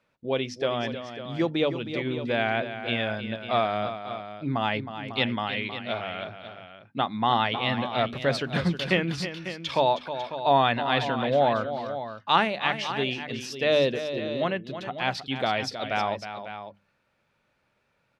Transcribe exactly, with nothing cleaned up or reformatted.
what he's done, what he's done. You'll be able you'll to be do able that, that in, uh, uh, my, my, in my, uh, uh not my, in uh, Professor Duncan's talk on Eisner Noir. I actually instead wanted to t- ask you guys about